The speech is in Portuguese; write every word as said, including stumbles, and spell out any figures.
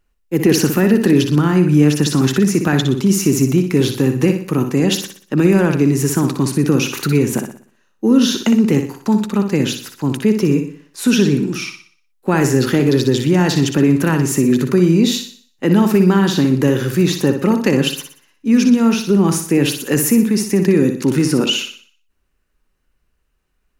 É terça-feira, três de maio, e estas são as principais notícias e dicas da D E C Proteste, a maior organização de consumidores portuguesa. Hoje, em D E C ponto proteste ponto pt, sugerimos quais as regras das viagens para entrar e sair do país, a nova imagem da revista Proteste e os melhores do nosso teste a cento e setenta e oito televisores.